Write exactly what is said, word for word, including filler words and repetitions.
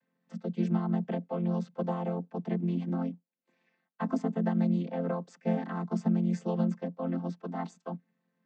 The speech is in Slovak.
To totiž máme pre poľnohospodárov potrebný hnoj. Ako sa teda mení európske a ako sa mení slovenské poľnohospodárstvo?